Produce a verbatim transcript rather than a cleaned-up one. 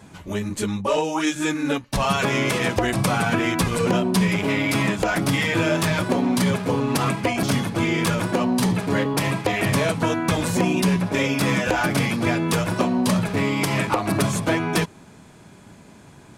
When Timbo is in the party, everybody put up their hands. I get a half a meal for my beach, you get a couple grand. Never gon' see the day that I ain't got the upper hand. I'm respected.